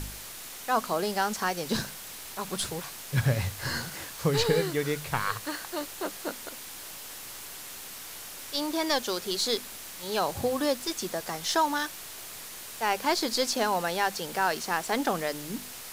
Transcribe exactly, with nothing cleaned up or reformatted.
绕口令刚刚差一点就绕不出来。对，我觉得有点卡。今天的主题是：你有忽略自己的感受吗？在开始之前，我们要警告以下三种人。